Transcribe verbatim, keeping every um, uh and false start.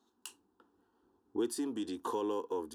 Wetin be the color of the